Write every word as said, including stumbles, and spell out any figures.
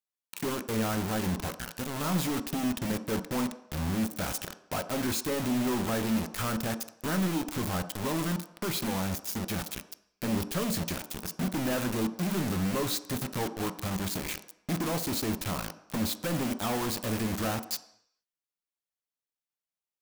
your A I writing partner that allows your team to make their point and move faster. By understanding your writing with context, Grammarly provides relevant, personalized suggestions. And with tone suggestions, you can navigate even the most difficult work conversations. You can also save time from spending hours editing drafts